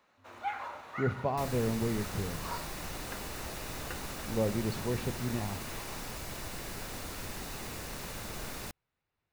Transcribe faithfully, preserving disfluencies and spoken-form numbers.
your Father and we're your kids. Lord, we just worship you now.